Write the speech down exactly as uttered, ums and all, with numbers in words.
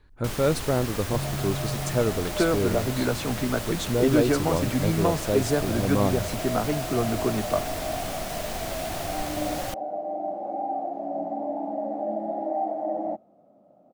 Her first round of the hospitals was a terrible experience. De la régulation climatique. Et deuxièmement, c'est une immense réserve de biodiversité marine que l'on ne connaît pas.